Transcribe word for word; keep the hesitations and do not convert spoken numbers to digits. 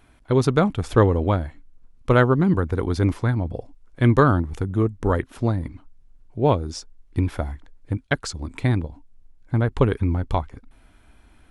I was about to throw it away, but I remembered that it was inflammable and burned with a good bright flame. Was, in fact, an excellent candle, and I put it in my pocket.